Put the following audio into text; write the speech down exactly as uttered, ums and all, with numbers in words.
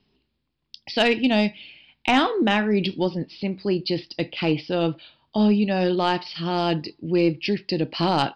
So, you know, our marriage wasn't simply just a case of, oh, you know, life's hard, we've drifted apart.